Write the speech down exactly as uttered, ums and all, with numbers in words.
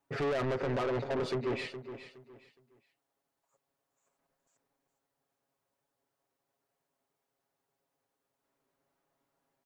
في عامة بعد ما تخلص الجيش؟